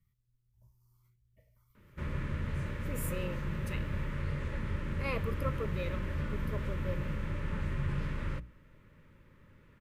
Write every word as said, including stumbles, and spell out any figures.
Sì, sì, cioè, eh, purtroppo è vero, purtroppo è vero.